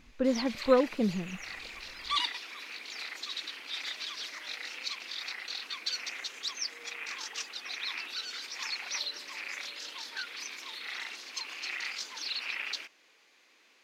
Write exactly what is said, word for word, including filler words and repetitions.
but it had broken him.